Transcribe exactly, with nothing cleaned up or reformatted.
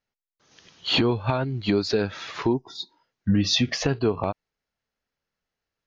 Johann Joseph Fuchs lui succèdera.